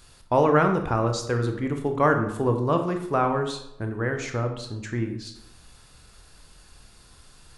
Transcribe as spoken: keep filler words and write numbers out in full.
All around the palace there was a beautiful garden full of lovely flowers and rare shrubs and trees.